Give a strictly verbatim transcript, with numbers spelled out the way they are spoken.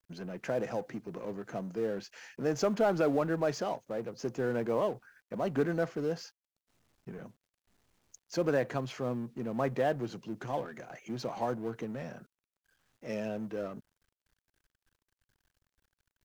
and I try to help people to overcome theirs. And then sometimes I wonder myself, right? I sit there and I go, oh, am I good enough for this? You know, some of that comes from, you know, my dad was a blue collar guy. He was a hardworking man. And um,